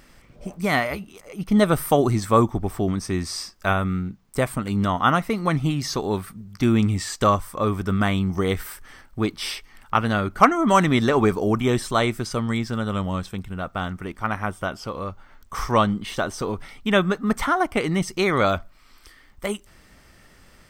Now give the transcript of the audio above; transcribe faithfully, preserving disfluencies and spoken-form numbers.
he, yeah, you can never fault his vocal performances. Um, definitely not. And I think when he's sort of doing his stuff over the main riff, which, I don't know, kind of reminded me a little bit of Audioslave for some reason. I don't know why I was thinking of that band, but it kind of has that sort of crunch, that sort of, you know, Metallica in this era, they